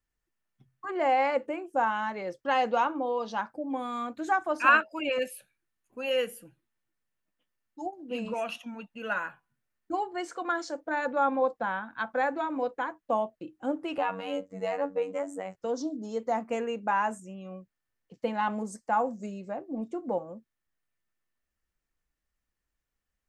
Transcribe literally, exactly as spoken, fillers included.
Mulher, tem várias. Praia do Amor, Jacumã. Tu já fosse? Ah, conheço. Conheço. Tu e gosto muito de lá. Tu vês como a Praia do Amor tá? A Praia do Amor tá top. Antigamente era bem deserto. Hoje em dia tem aquele barzinho que tem lá música ao vivo. É muito bom.